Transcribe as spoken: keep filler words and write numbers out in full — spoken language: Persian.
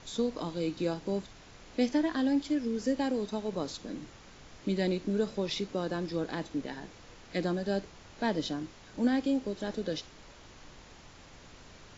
صبح آقای گیاه گفت بهتره الان که روزه در اتاقو باز کنیم. میدانید نور خورشید به آدم جرأت میدهد. ادامه داد بعدشم اونا اگه این قدرت رو داشت